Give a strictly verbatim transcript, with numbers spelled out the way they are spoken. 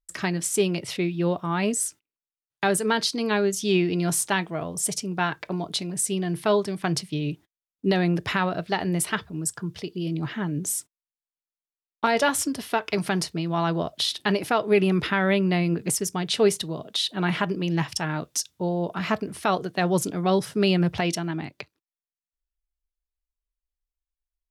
kind of seeing it through your eyes. I was imagining I was you in your stag role, sitting back and watching the scene unfold in front of you, knowing the power of letting this happen was completely in your hands. I had asked them to fuck in front of me while I watched, and it felt really empowering knowing that this was my choice to watch and I hadn't been left out, or I hadn't felt that there wasn't a role for me in the play dynamic.